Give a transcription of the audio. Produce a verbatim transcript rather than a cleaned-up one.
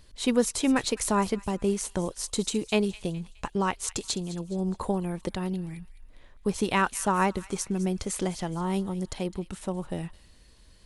She was too much excited by these thoughts to do anything but light stitching in a warm corner of the dining room, with the outside of this momentous letter lying on the table before her.